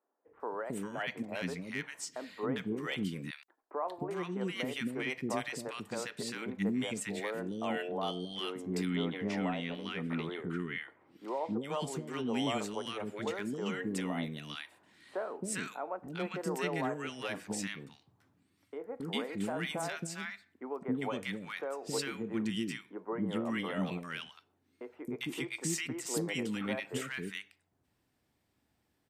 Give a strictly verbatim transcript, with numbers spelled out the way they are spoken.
recognizing habits and breaking them. Probably, Probably if you've made it to this podcast episode, it means that you have learned a lot during your journey in life and in your career. You also probably use a lot of what you have learned during your life. So, I want to take a real life example. If it rains outside, you will get wet. So, what do you do? You bring your umbrella. If you exceed the speed limit in traffic,